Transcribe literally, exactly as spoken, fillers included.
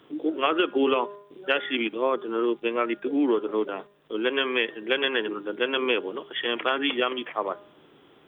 五十九လောင်းရရှိပြီးတော့ကျွန်တော်တို့ဘင်္ဂလီတူဦးတော့ကျွန်တော်တို့ဒါလက်နက်မဲ့လက်နက်နဲ့ကျွန်တော်လက်နက်မဲ့ပေါ့နော်အရှင်ပန်းစီရမိထားပါတယ်